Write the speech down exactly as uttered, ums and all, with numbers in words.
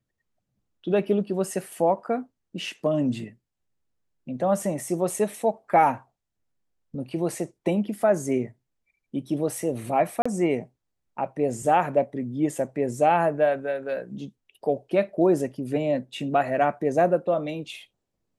Tudo aquilo que você foca, expande. Então, assim, se você focar no que você tem que fazer e que você vai fazer, apesar da preguiça, apesar da, da, da, de qualquer coisa que venha te embarrear, apesar da tua mente